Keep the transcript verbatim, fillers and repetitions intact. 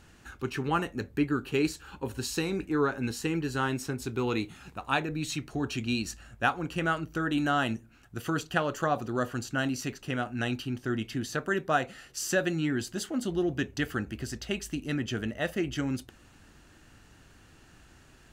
but you want it in a bigger case of the same era and the same design sensibility. The I W C Portuguese, that one came out in thirty-nine. The first Calatrava, the reference ninety-six, came out in nineteen thirty-two, separated by seven years. This one's a little bit different because it takes the image of an F A Jones